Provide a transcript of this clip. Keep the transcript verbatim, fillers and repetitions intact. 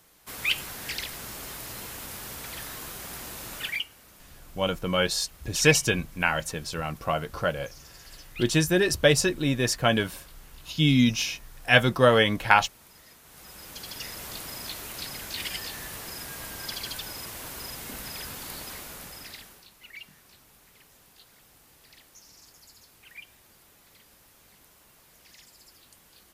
one of the most persistent narratives around private credit, which is that it's basically this kind of huge, ever-growing cash.